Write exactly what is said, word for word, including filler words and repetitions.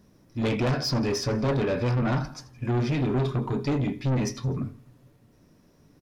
Les gardes sont des soldats de la Wehrmacht logés de l'autre côté du Peenestrom.